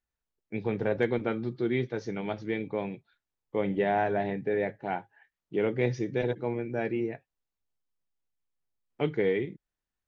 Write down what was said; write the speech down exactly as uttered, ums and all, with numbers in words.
encontrarte con tantos turistas, sino más bien con, con ya la gente de acá. Yo lo que sí te recomendaría, ok,